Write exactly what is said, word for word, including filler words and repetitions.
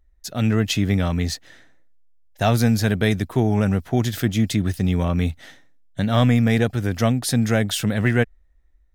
underachieving armies. Thousands had obeyed the call and reported for duty with the new army, an army made up of the drunks and dregs from every red